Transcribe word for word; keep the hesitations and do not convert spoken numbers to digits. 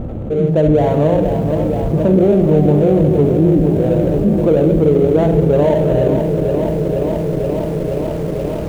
in italiano mi sta venendo un momento di piccola ripresa che però